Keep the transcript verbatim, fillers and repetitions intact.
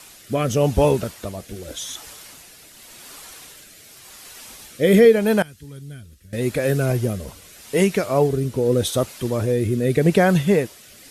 vaan se on poltettava tulessa. Ei heidän enää tule nälkä, eikä enää jano, eikä aurinko ole sattuva heihin, eikä mikään he